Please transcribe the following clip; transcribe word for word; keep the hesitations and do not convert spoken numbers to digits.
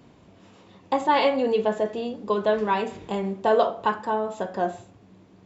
S I M University Golden Rise and Telok Paku Circus